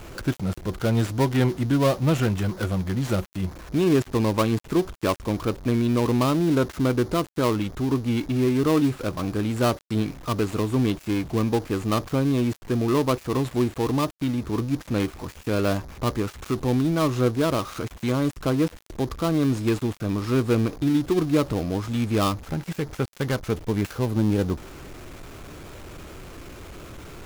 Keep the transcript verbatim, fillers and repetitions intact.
Praktyczne spotkanie z Bogiem i była narzędziem ewangelizacji. Nie jest to nowa instrukcja z konkretnymi normami, lecz medytacja o liturgii i jej roli w ewangelizacji. Aby zrozumieć jej głębokie znaczenie i stymulować rozwój formacji liturgicznej w Kościele. Papież przypomina, że wiara chrześcijańska jest spotkaniem z Jezusem żywym i liturgia to umożliwia. Franciszek przestrzega przed powierzchownym i redukcyjnym